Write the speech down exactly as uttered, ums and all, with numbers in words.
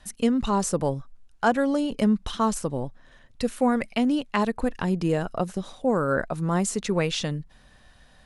It's impossible, utterly impossible, to form any adequate idea of the horror of my situation.